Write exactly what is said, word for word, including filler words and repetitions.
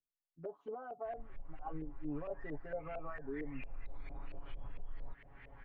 بس بقى فاهم مع الوقت وكده بقى الواحد ايه